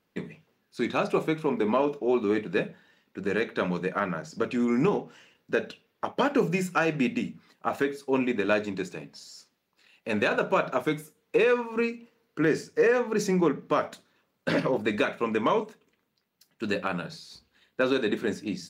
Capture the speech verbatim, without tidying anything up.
anyway. So it has to affect from the mouth all the way to the to the rectum or the anus. But you will know that a part of this I B D affects only the large intestines, and the other part affects every place, every single part of the gut, from the mouth to the anus. That's where the difference is.